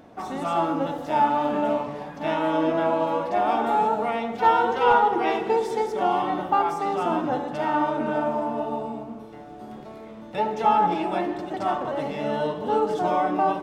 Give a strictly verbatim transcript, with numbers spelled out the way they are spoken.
She's on the down, down, down, down, rain, down, down, rain, goose is gone, the fox is on the down low. Then John he went to the top of the hill, blew his horn,